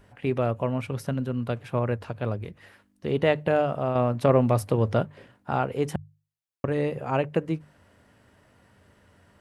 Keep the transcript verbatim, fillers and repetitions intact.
চাকরি বা কর্মসংস্থানের জন্য তাকে শহরে থাকা লাগে। তো এটা একটা আহ, চরম বাস্তবতা। আর এছাড়া শহরে আরেকটা দিক